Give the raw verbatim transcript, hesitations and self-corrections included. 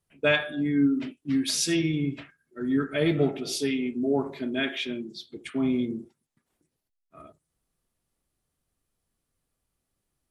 that you you see, or you're able to see more connections between uh,